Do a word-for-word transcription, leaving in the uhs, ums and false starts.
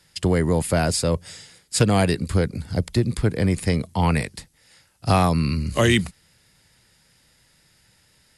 away real fast. So, so no, I didn't put I didn't put anything on it. Um, Are you